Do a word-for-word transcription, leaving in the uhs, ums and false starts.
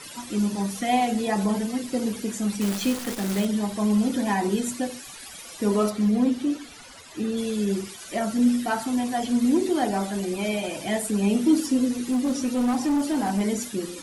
e não consegue, e aborda muito tema de ficção científica também, de uma forma muito realista, que eu gosto muito, e é um filme que passa uma mensagem muito legal também, é, é assim, é impossível, impossível não se emocionar vendo esse filme.